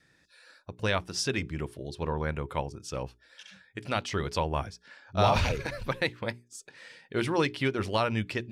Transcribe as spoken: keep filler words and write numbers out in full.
A play off the city beautiful is what Orlando calls itself. It's not true. It's all lies. Why? Uh, but anyways, it was really cute. There's a lot of new kittens.